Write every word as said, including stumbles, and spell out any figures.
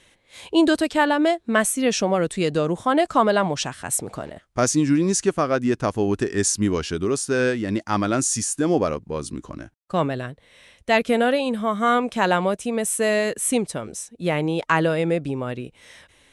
این دوتا کلمه مسیر شما رو توی داروخانه کاملا مشخص میکنه. پس اینجوری نیست که فقط یه تفاوت اسمی باشه، درسته؟ یعنی عملا سیستم رو برات باز میکنه. کاملا. در کنار اینها هم کلماتی مثل symptoms یعنی علائم بیماری